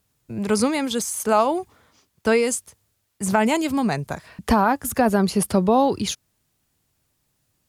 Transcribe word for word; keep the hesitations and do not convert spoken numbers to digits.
rozumiem, że slow to jest zwalnianie w momentach. Tak, zgadzam się z tobą i